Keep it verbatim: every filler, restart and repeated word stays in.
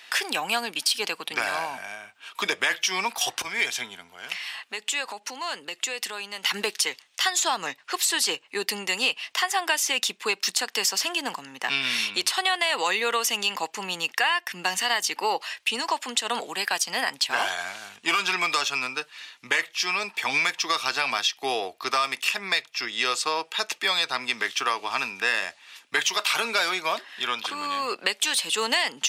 큰 영향을 미치게 되거든요. 네. 근데 맥주는 거품이 왜 생기는 거예요? 맥주의 거품은 맥주에 들어있는 단백질, 탄수화물, 흡수지 요 등등이 탄산가스의 기포에 부착돼서 생기는 겁니다. 음. 이 천연의 원료로 생긴 거품이니까 금방 사라지고 비누 거품처럼 오래가지는 않죠. 네. 이런 질문도 하셨는데 맥주는 병맥주가 가장 맛있고 그 다음이 캔맥주 이어서 페트병에 담긴 맥주라고 하는데 맥주가 다른가요, 이건? 이런 질문이에요. 그 맥주 제조는